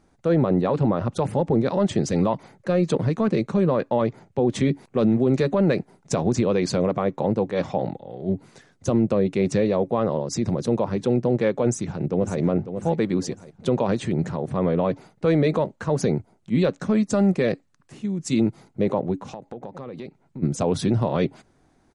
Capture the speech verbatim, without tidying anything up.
對盟友同埋合作夥伴嘅安全承諾，繼續喺該地區內外部署輪換嘅軍力，就好似我哋上個禮拜講到嘅航母。針對記者有關俄羅斯同埋中國喺中東嘅軍事行動嘅提問，科比表示，中國喺全球範圍內對美國構成與日俱增嘅挑戰，美國會確保國家利益唔受損害。